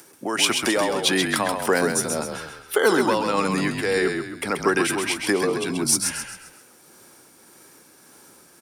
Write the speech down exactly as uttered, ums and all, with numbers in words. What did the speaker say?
worship theology conference, and a fairly well-known in the U K, kind of British theologian was